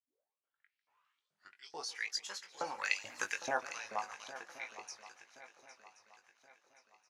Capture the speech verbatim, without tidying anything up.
illustrates just one way that the interplay among the fluids